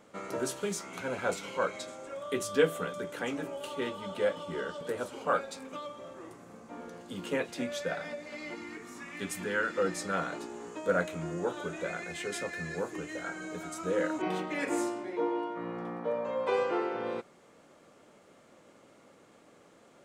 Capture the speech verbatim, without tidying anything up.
This place kind of has heart. It's different. The kind of kid you get here, they have heart. You can't teach that. It's there or it's not. But I can work with that. I sure as hell can work with that if it's there. Kiss me.